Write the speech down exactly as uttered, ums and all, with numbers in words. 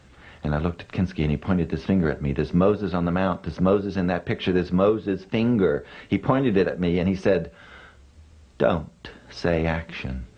And I looked at Kinski and he pointed this finger at me. There's Moses on the mount. There's Moses in that picture. There's Moses' finger. He pointed it at me and he said, don't say action.